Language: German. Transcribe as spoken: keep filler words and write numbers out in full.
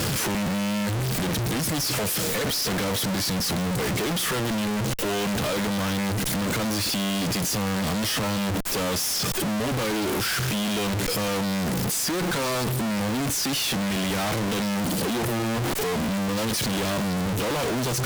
gefunden mit Business of Apps, da gab es ein bisschen zum Games Revenue und allgemein, man kann sich die, die Zahlen anschauen, dass Mobile-Spiele ähm, circa neunzig Milliarden Euro, äh, neunzig Milliarden Dollar Umsatz